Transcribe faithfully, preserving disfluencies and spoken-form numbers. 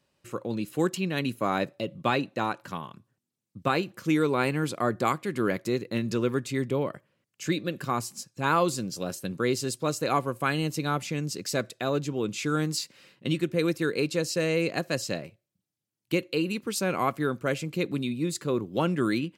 for only fourteen ninety-five dollars at Byte dot com. Byte clear liners are doctor-directed and delivered to your door. Treatment costs thousands less than braces, plus they offer financing options, accept eligible insurance, and you could pay with your H S A, F S A. Get eighty percent off your impression kit when you use code WONDERY